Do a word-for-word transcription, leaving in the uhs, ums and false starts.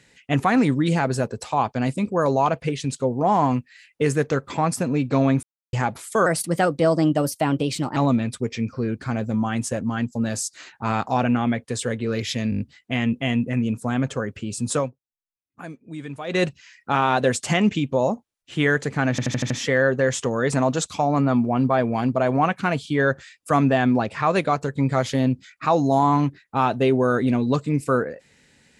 And finally, rehab is at the top. And I think where a lot of patients go wrong is that they're constantly going rehab first without building those foundational elements, which include kind of the mindset, mindfulness, uh, autonomic dysregulation, and, and, and the inflammatory piece. And so I'm, we've invited, uh, there's ten people here to kind of sh- share their stories, and I'll just call on them one by one, but I want to kind of hear from them, like how they got their concussion, how long uh, they were, you know, looking for